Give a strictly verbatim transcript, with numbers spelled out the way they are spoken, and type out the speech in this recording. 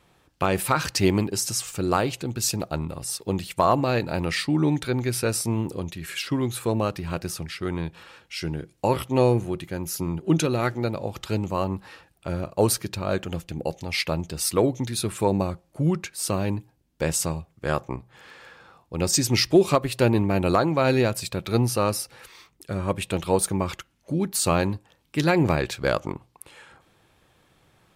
Bei Fachthemen ist es vielleicht ein bisschen anders. Und ich war mal in einer Schulung drin gesessen und die Schulungsfirma, die hatte so einen schöne, schöne Ordner, wo die ganzen Unterlagen dann auch drin waren, äh, ausgeteilt. Und auf dem Ordner stand der Slogan dieser Firma: Gut sein, besser werden. Und aus diesem Spruch habe ich dann in meiner Langeweile, als ich da drin saß, äh, habe ich dann draus gemacht: Gut sein, gelangweilt werden.